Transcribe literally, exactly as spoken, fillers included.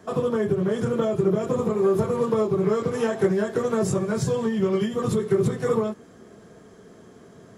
Betere meteren, meteren, beteren, beteren, beteren, beteren, beteren, beteren, jekken, jekken, nessen, nessen, liegen, liegen, zwikkeren, zwikkeren.